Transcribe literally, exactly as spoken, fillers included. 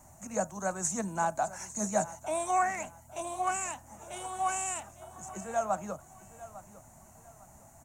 criatura recién nata que decía, ¡Engüe! ¡Engüe! ¡Engüe! Eso era el bajido.